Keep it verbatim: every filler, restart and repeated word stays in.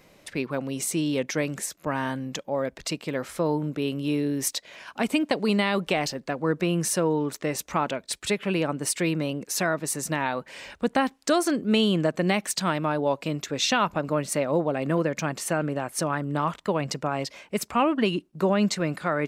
When we see a drinks brand or a particular phone being used, I think that we now get it, that we're being sold this product, particularly on the streaming services now. But that doesn't mean that the next time I walk into a shop, I'm going to say, oh, well, I know they're trying to sell me that, so I'm not going to buy it. It's probably going to encourage